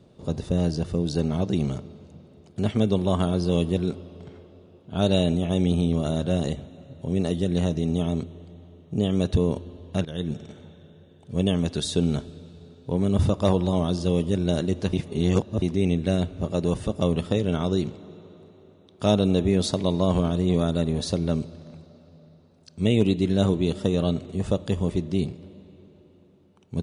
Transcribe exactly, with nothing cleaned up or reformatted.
قد فاز فوزا عظيما. نحمد الله عز وجل على نعمه وآلائه، ومن أجل هذه النعم نعمة العلم ونعمة السنة، ومن وفقه الله عز وجل للتفقه في دين الله فقد وفقه لخير عظيم. قال النبي صلى الله عليه وعلى آله وسلم: من يرد الله به خيرا يفقهه في الدين.